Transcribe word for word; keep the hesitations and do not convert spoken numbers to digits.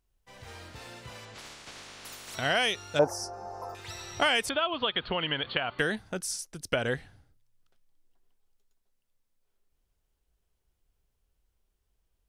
All right. That's all right. So that was like a twenty minute chapter. That's that's better.